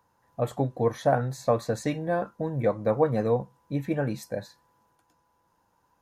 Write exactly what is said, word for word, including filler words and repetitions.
Als concursants se'ls assigna un lloc de guanyador i finalistes.